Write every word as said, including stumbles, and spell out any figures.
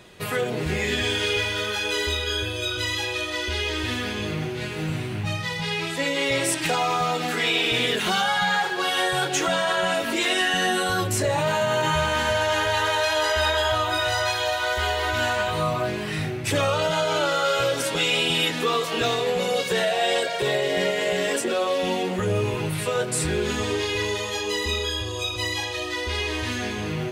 From you. This concrete heart will drive you down, 'cause we both know that there's no room for two.